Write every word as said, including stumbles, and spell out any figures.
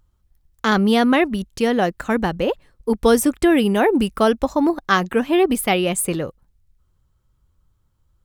আমি আমাৰ বিত্তীয় লক্ষ্যৰ বাবে উপযুক্ত ঋণৰ বিকল্পসমূহ আগ্ৰহেৰে বিচাৰি আছিলোঁ